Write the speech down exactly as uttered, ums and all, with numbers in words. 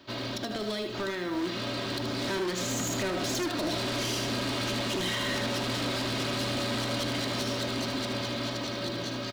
of the light brown on the Scout Circle.